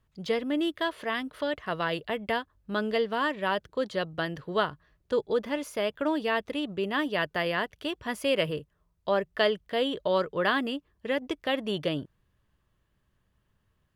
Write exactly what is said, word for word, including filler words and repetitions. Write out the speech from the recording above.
Germany का Frankfurt हवाई अड्डा मंगलवार रात को जब बंद हुआ तो उधर सैकड़ों यात्री बिना यातायात के फंसे रहे और कल कई और उड़ानें रद्द कर दी गईं।